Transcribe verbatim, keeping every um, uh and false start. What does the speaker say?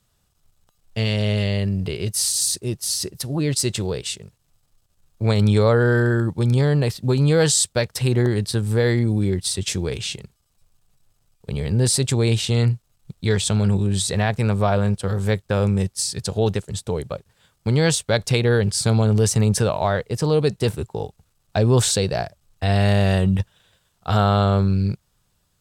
and it's it's it's a weird situation. When you're when you're next, when you're a spectator, it's a very weird situation. When you're in this situation, you're someone who's enacting the violence or a victim. It's it's a whole different story. But when you're a spectator and someone listening to the art, it's a little bit difficult. I will say that. And um,